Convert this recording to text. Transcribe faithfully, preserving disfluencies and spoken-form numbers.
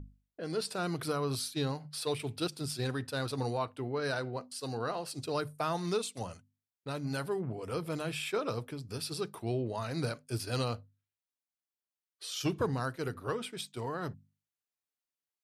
And this time, because I was, you know, social distancing, every time someone walked away, I went somewhere else until I found this one. And I never would have, and I should have, because this is a cool wine that is in a supermarket, a grocery store.